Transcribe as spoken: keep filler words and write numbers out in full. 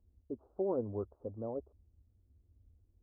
"It's foreign work," said Melick.